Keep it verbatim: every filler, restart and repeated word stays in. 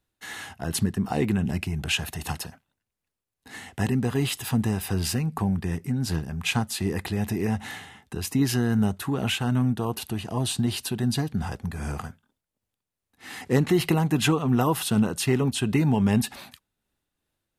als mit dem eigenen Ergehen beschäftigt hatte. Bei dem Bericht von der Versenkung der Insel im Tschadsee erklärte er, dass diese Naturerscheinung dort durchaus nicht zu den Seltenheiten gehöre. Endlich gelangte Joe im Lauf seiner Erzählung zu dem Moment,